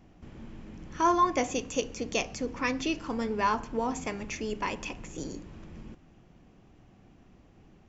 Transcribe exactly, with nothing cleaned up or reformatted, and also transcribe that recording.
How Long Does IT Take to get to Kranji Commonwealth War Cemetery By Taxi